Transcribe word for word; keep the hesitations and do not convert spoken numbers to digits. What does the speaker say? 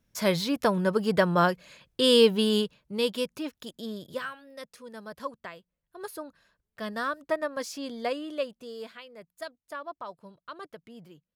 Surgery ꯇꯧꯅꯕꯒꯤꯗꯃꯛ A B ꯅꯦꯒꯦꯇꯤꯚꯀꯤ E ꯌꯥꯝꯅ ꯊꯨꯅ ꯃꯊꯧ ꯇꯥꯏ, ꯑꯃꯁꯨꯡ ꯀꯅꯥꯝꯇꯅ ꯃꯁꯤ ꯂꯩ ꯂꯩꯇꯦ ꯍꯥꯏꯅ ꯆꯞ ꯆꯥꯕ ꯄꯥꯎꯈꯨꯝ ꯑꯃꯠꯇ ꯄꯤꯗ꯭ꯔꯤ꯫